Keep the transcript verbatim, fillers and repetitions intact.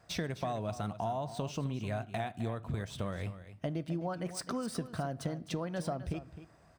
sure to follow us on all social media at Your Queer Story. And if you want exclusive content, join us on Patreon.